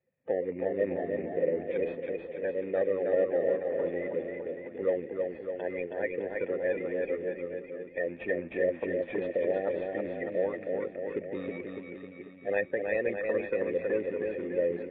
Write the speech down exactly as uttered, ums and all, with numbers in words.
All the men and women that are just, just at another level for me. I mean, I consider Eddie and Jim Jeff is just the last thing you want could be. And I think any person in the business who knows